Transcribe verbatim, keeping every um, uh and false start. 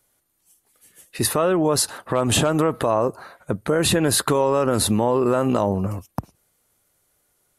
His father was Ramchandra Pal, a Persian scholar and small landowner.